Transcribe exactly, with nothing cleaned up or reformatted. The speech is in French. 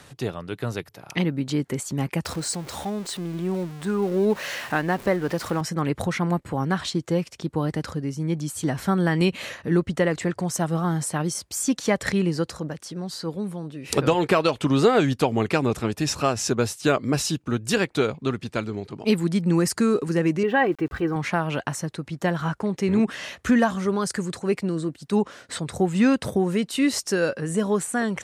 terrain de quinze hectares. Et le budget est estimé à quatre cent trente millions d'euros. Un appel doit être lancé dans les prochains mois pour un architecte qui pourrait être désigné d'ici la fin de l'année. L'hôpital actuel conservera un service psychiatrie. Les autres bâtiments seront vendus. Dans le quart d'heure toulousain, à huit heures moins le quart, notre invité sera Sébastien Massip, le directeur de l'hôpital de Montauban. Et vous dites-nous, est-ce que vous avez déjà été pris en charge à cet hôpital ? Racontez-nous. Plus largement, est-ce que vous trouvez que nos hôpitaux sont trop vieux, trop vétustes ? zéro cinq